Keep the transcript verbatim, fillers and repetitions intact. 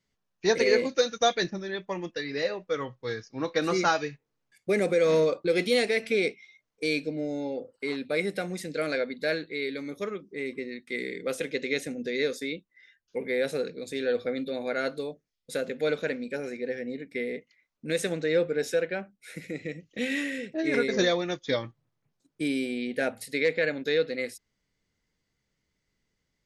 Fíjate que yo Eh, justamente estaba pensando en ir por Montevideo, pero pues uno que no sí, sabe. bueno, pero lo que tiene acá es que eh, como el país está muy centrado en la capital, eh, lo mejor eh, que, que va a ser que te quedes en Montevideo, ¿sí? Porque vas a conseguir el alojamiento más barato. O sea, te puedo alojar en mi casa si querés venir, que no es en Montevideo, pero es cerca. Eh, yo creo que sería Eh, buena opción. y ta, si te querés quedar en Montevideo, tenés